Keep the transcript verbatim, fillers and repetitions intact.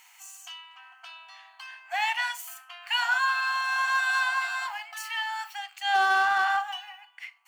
Let us go into the dark.